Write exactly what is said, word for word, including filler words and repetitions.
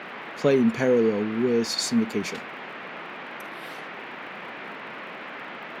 play in parallel with syndication.